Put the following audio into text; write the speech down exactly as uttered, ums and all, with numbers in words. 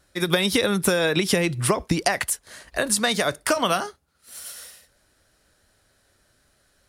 Het bandje en het uh, liedje heet Drop the Act. En het is een bandje uit Canada.